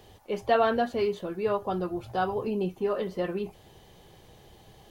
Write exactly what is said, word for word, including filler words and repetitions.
Esta banda se disolvió cuando Gustavo inició el servicio.